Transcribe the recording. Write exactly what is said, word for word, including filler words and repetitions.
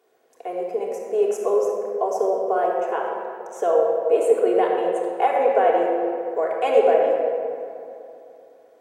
And you can ex be exposed also by travel. So basically that means everybody or anybody